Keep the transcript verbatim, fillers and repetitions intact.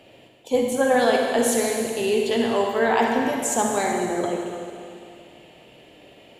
kids that are like a certain age and over, I think it's somewhere in the like